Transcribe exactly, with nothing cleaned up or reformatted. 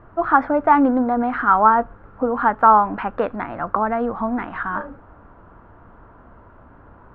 ลูกค้าช่วยแจ้งนิดนึงได้ไหมคะว่าคุณลูกค้าจองแพ็กเกจไหนแล้วก็ได้อยู่ห้องไหนคะ